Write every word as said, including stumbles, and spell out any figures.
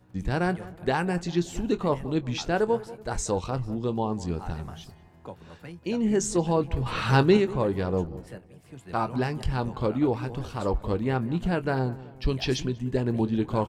دیترن، در نتیجه سود کارخونه بیشتره و دست آخر حقوق ما هم زیادتر میشه. این حس و حال تو همه کارگرا بود. قبلا کمکاری و حتی خرابکاری هم میکردن، چون چشم دیدن مدیر کار